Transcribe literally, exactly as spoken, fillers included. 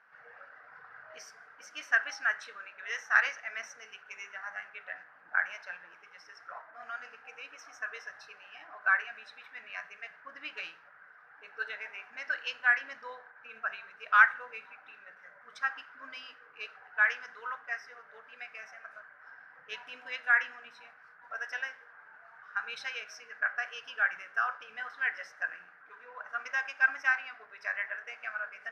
इस इसकी सर्विस ना अच्छी होने की वजह से सारे एमएस ने लिख के दिए, जहाँ जहाँ इनकी गाड़ियाँ चल रही थी जिस जिस ब्लॉक में, उन्होंने लिख के दी कि इसकी सर्विस अच्छी नहीं है और गाड़ियाँ बीच बीच में नहीं आती। मैं खुद भी गई एक दो जगह देखने, तो एक गाड़ी में दो टीम भरी हुई थी, आठ लोग एक ही टीम में थे। पूछा कि क्यों नहीं, एक गाड़ी में दो लोग कैसे हो, दो टीमें कैसे, मतलब एक टीम को एक गाड़ी होनी चाहिए। पता चला हमेशा ये एक्सी करता है, एक ही गाड़ी देता है और टीमें उसमें एडजस्ट कर रही हैं, क्योंकि वो संविदा के कर्मचारी हैं, वो बेचारे डरते हैं कि हमारा वेतन